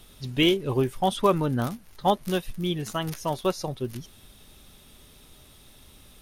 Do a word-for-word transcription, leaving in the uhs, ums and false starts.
B rue François Monin, trente-neuf mille cinq cent soixante-dix